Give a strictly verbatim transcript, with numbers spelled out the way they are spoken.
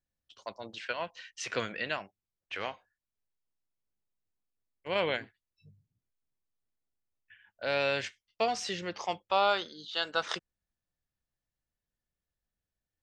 trente ans de différence, c'est quand même énorme, tu vois? Ouais, ouais. Heu, je pense, si je me trompe pas, il vient d'Afrique.